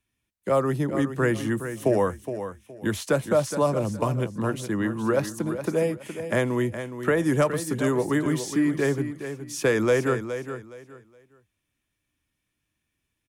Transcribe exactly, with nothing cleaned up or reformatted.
God, we, God, we, we praise you praise for, for your steadfast love and abundant mercy. We rest in it today, and we pray that you'd help us to do what we, we see David say later.